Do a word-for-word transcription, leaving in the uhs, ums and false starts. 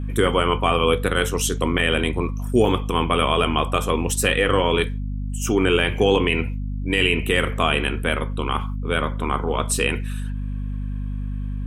työvoimapalveluiden resurssit on meillä niin kuin huomattavan paljon alemmalla tasolla. Musta se ero oli suunnilleen kolmin, nelinkertainen verrattuna, verrattuna Ruotsiin.